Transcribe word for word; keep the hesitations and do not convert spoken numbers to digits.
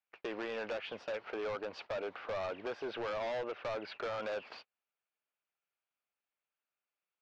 the reintroduction site for the organ-spotted frog. This is where all the frogs grown at